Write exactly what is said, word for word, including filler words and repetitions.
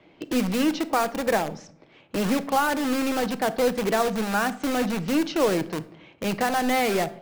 e vinte e quatro graus. Em Rio Claro, mínima de quatorze graus e máxima de vinte e oito. Em Cananéia,